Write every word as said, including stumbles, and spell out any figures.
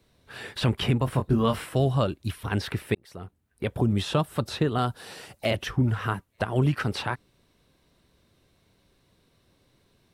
som kæmper for bedre forhold i franske fængsler. Ja, Brune Missop fortæller, at hun har daglig kontakt